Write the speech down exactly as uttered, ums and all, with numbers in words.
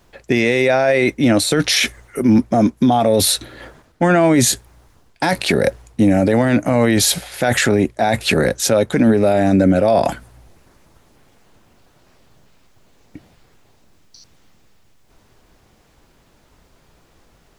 the A I, you know, search um, models weren't always accurate. You know, they weren't always factually accurate, so I couldn't rely on them at all.